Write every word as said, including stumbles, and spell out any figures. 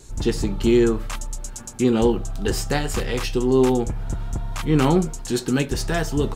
just to give, you know, the stats an extra little, you know, just to make the stats look